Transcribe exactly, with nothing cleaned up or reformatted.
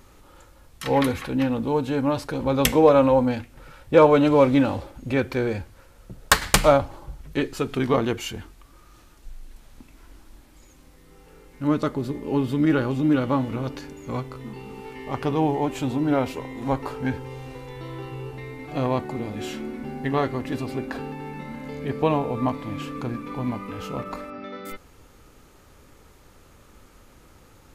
Ovdje što njeno dođe, Mraska, valjda odgovara na ovome. Ja, ovo je njegov original, G T V. Evo, i sad to izgleda ljepše. Nemoj tako odzumiraj, odzumiraj vam, vrati, ovako. A kad ovo hoćeš zumiraš, ovako, vidi. Evo ovako radiš. I gledaj kao čista slika. I ponovo odmakneš, kad odmakneš ovako.